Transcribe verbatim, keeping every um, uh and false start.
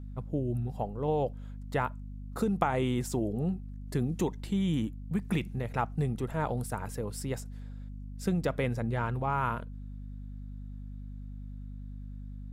อุณหภูมิของโลกจะขึ้นไปสูงถึงจุดที่วิกฤตนะครับ หนึ่งจุดห้า องศาเซลเซียสซึ่งจะเป็นสัญญาณว่า